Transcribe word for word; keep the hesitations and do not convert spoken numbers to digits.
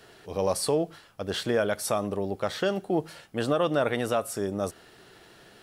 галасоў адышлі Александру Лукашэнку. Міжнародныя арганізацыі на